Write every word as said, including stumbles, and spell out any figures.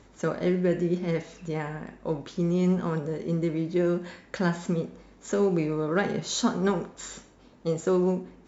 So everybody have their opinion on the individual classmate so we will write a short notes and so